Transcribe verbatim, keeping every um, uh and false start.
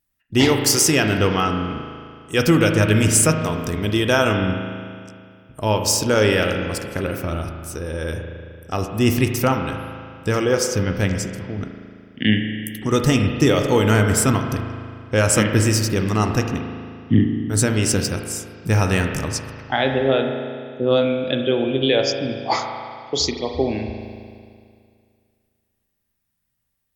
Det är också scenen då man... Jag trodde att jag hade missat någonting, men det är ju där de avslöjar, eller vad man ska kalla det för, att eh, allt, det är fritt fram nu. Det har löst sig med pengasituationen. Mm. Och då tänkte jag att oj, nu har jag missat någonting. För jag satt mm. precis och skrev någon anteckning. Mm. Men sen visade det sig att det hade jag inte alls. Nej, det var, det var en, en rolig lösning på situationen.